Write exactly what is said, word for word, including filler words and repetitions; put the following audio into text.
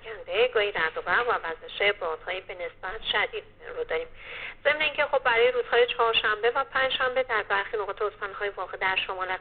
گاهی در واقع با وزش بادهای به نسبت شدید رو داریم. ضمن اینکه خب برای روزهای چهارشنبه و پنجشنبه در برخی نقاط استان‌های واقع در شمال